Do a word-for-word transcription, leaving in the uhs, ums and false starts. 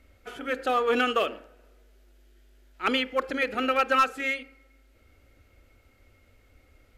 শুভেচ্ছা অভিনন্দন। আমি প্রথমে ধন্যবাদ জানাচ্ছি